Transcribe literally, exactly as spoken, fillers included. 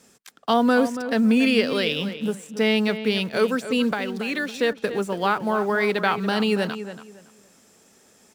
Almost, Almost immediately, immediately, the sting of being overseen by leadership that was a lot more worried about money than